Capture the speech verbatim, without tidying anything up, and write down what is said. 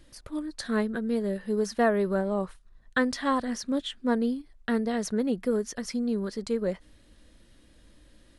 Once upon a time a miller who was very well off, and had as much money and as many goods as he knew what to do with.